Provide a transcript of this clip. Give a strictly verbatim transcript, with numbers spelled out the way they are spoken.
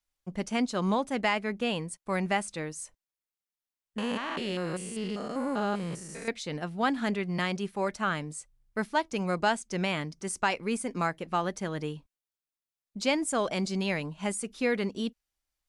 Potential multi-bagger gains for investors. Subscription of one hundred ninety-four times, reflecting robust demand despite recent market volatility. Gensol Engineering has secured an E